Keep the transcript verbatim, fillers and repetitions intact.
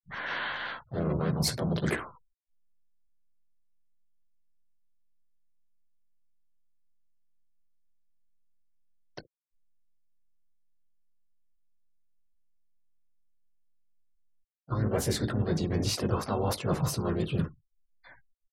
Euh, ouais, non, c'est pas mon truc. Ouais, bah, c'est ce que tout le monde a dit. Il m'a dit, si t'adores Star Wars, tu vas forcément aimer Dune.